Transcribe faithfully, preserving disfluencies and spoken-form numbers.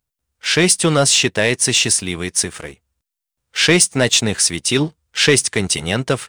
шесть у нас считается счастливой цифрой. шесть ночных светил, шесть континентов,